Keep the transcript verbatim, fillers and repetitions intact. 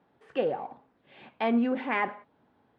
scale and you had